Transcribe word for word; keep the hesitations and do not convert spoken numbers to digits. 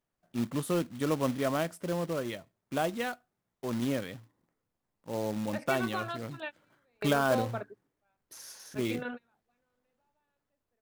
Incluso yo lo pondría más extremo todavía. Playa o nieve. O montaña. Es que no conozco la nieve, claro. No puedo participar. Sí. No